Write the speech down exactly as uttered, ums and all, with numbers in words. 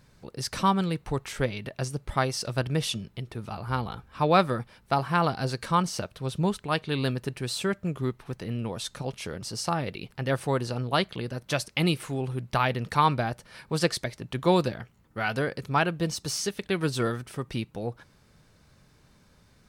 is commonly portrayed as the price of admission into Valhalla. However, Valhalla as a concept was most likely limited to a certain group within Norse culture and society, and therefore it is unlikely that just any fool who died in combat was expected to go there. Rather, it might have been specifically reserved for people